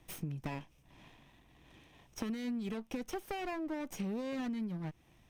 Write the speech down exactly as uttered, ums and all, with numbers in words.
같습니다. 저는 이렇게 첫사랑과 재회하는 영화